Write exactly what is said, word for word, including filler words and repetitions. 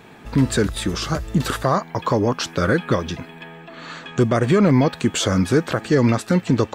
stopni Celsjusza i trwa około czterech godzin. Wybarwione motki przędzy trafiają następnie do